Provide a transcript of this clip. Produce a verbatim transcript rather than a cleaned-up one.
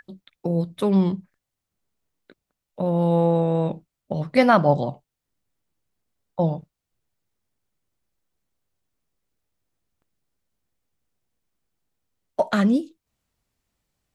어, 좀, 어, 어, 꽤나 먹어. 어, 어, 아니?